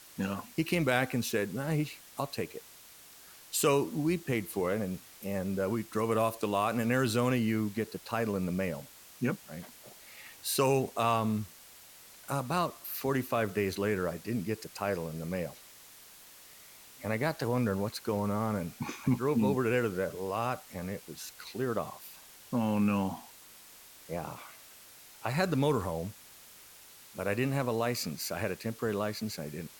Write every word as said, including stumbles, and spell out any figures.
No. He came back and said, nah, he, I'll take it. So we paid for it, and, and uh, we drove it off the lot. And in Arizona, you get the title in the mail. Yep. Right. So um, about forty-five days later, I didn't get the title in the mail. And I got to wondering what's going on, and I drove over there to that lot, and it was cleared off. Oh, no. Yeah. I had the motorhome, but I didn't have a license. I had a temporary license. I didn't.